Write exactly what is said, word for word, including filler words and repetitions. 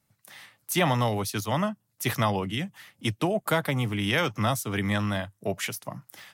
Тема нового сезона — технологии и то, как они влияют на современное общество.